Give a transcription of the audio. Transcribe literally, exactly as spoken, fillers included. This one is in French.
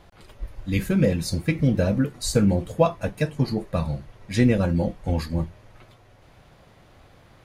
Les femelles sont fécondables seulement trois à quatre jours par an, généralement en juin.